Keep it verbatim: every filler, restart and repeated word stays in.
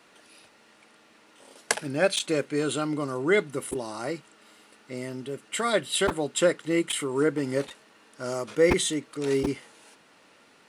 And that step is I'm going to rib the fly, and I've tried several techniques for ribbing it. Uh, basically,